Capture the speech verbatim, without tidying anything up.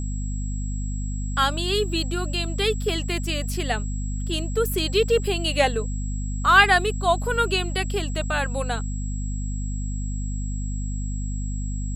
আমি এই ভিডিও গেমটাই খেলতে চেয়েছিলাম কিন্তু সিডিটা ভেঙে গেল। আর আমি কখনো গেমটা খেলতে পারবো না।